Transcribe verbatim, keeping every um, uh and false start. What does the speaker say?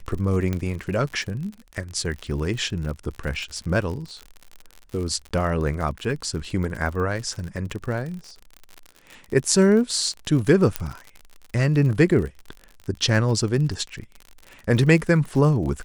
promoting the introduction and circulation of the precious metals, those darling objects of human avarice and enterprise. It serves to vivify and invigorate the channels of industry, and to make them flow with